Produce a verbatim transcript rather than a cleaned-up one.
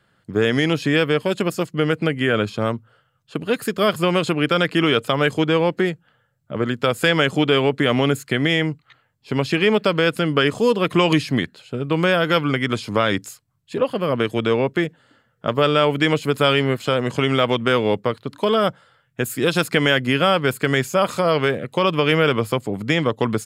והאמינו שיהיה, ויכול להיות שבסוף באמת נגיע לשם, שברקסיט רך זה אומר שבריטניה כאילו יצאה מהאיחוד האירופי, אבל היא תעשה עם האיחוד האירופי המון הסכמים, שמשאירים אותה בעצם באיחוד, רק לא רשמית, שדומה אגב נגיד לשוויץ, שהיא לא חברה באיחוד האירופי, אבל העובדים השוויצרים הם יכולים לעבוד באירופה, כל ה... יש הסכמי הגירה והסכמי סחר, וכל הדברים האלה בסוף עובדים, והכל בסדר.